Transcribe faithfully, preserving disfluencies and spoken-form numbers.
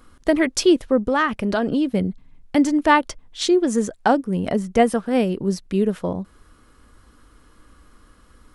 Then her teeth were black and uneven, and in fact, she was as ugly as Désirée was beautiful.